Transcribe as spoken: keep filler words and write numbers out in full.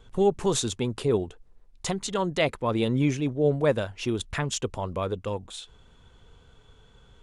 Poor Puss has been killed. Tempted on deck by the unusually warm weather, she was pounced upon by the dogs.